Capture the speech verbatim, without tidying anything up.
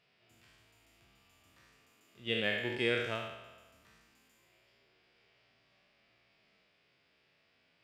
ये MacBook air था।